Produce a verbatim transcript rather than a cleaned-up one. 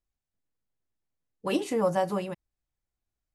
我一直有在做医美。